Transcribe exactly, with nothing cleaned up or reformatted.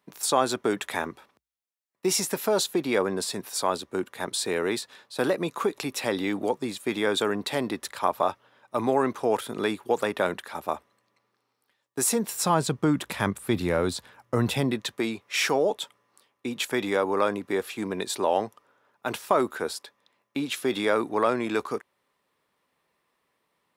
Synthesizer Bootcamp. This is the first video in the Synthesizer Bootcamp series, so let me quickly tell you what these videos are intended to cover, and more importantly, what they don't cover. The Synthesizer Bootcamp videos are intended to be short, each video will only be a few minutes long, and focused. Each video will only look at